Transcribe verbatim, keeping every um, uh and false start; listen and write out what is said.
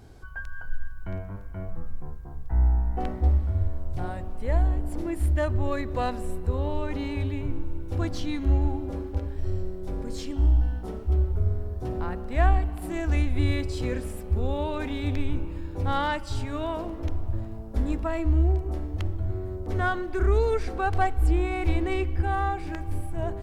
Опять мы с тобой повздорили. Почему? Почему? Опять целый вечер спорили. О чем? Не пойму. Нам дружба потерянной кажется.